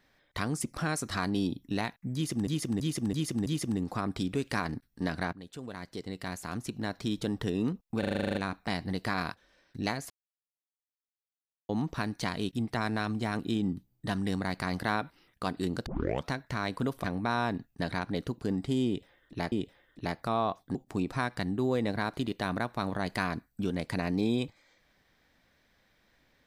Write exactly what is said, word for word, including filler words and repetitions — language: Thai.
ทั้งสิบห้าสถานีและยี่สิบเอ็ด ยี่สิบเอ็ด ยี่สิบเอ็ด ยี่สิบเอ็ด ยี่สิบเอ็ดความถี่ด้วยกันนะครับในช่วงเวลา เจ็ดนาฬิกาสามสิบนาทีจนถึงเวลา แปดนาฬิกาและผมพันจ่าเอกอินตานามยางอินดำเนินรายการครับก่อนอื่นก็ทักทายคุณผู้ฟังบ้านนะครับในทุกพื้นที่และและก็ภูมิภาคกันด้วยนะครับที่ติดตามรับฟังรายการอยู่ในขณะนี้